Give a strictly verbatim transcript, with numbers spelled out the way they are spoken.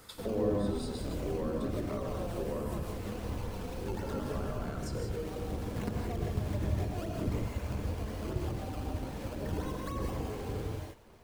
Four, system four, to the power of four. We'll get the final answer.